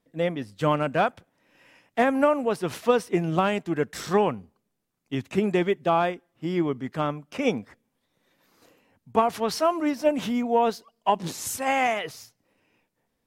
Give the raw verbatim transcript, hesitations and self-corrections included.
name is Jonadab. Amnon was the first in line to the throne. If King David died, he would become king. But for some reason, he was obsessed